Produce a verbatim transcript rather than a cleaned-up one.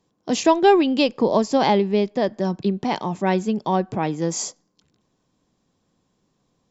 a stronger ringgit could also alleviate the impact of rising oil prices